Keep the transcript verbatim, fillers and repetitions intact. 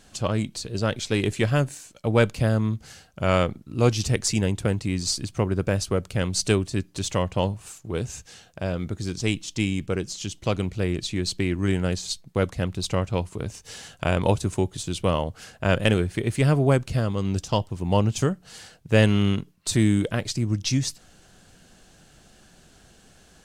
tight is actually, if you have a webcam, uh, Logitech C nine twenty is, is probably the best webcam still to, to start off with, um, because it's H D, but it's just plug and play, it's U S B, really nice webcam to start off with, um, autofocus as well. Uh, anyway, if, if you have a webcam on the top of a monitor, then to actually reduce